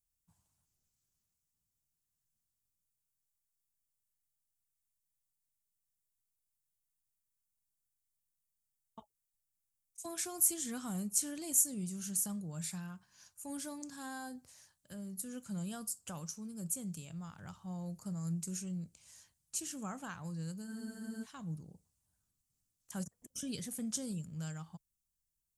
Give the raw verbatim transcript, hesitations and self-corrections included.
风声其实好像其实类似于就是三国杀，风声它呃就是可能要找出那个间谍嘛，然后可能就是你其实玩法我觉得跟差不多，好像就是也是分阵营的，然后。